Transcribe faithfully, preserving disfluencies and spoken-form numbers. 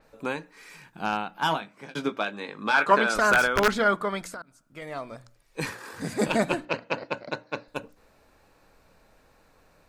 Uh, ale každopádne Mark Comic Sans, Sarov... používajú Comic Sans, geniálne.